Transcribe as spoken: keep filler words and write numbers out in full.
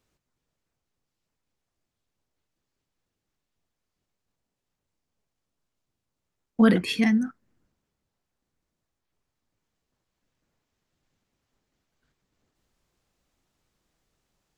我的天呐，